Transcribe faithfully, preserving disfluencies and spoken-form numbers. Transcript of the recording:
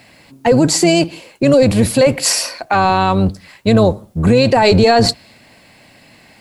I would say, you know, it reflects, um, you know, great ideas.